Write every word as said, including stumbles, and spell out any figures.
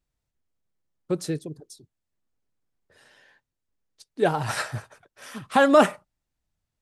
그렇지, 좀 탔지. 야, 할 말,